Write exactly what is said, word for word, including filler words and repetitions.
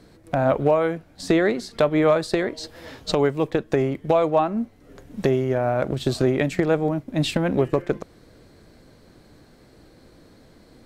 uh, W O series, W O series. So we've looked at the W O one, the, uh, which is the entry-level instrument. We've looked at the